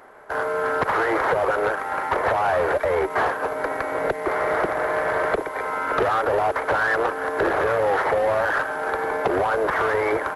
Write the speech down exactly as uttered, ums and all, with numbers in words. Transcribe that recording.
three seven five eight. Ground elapsed time zero four one three.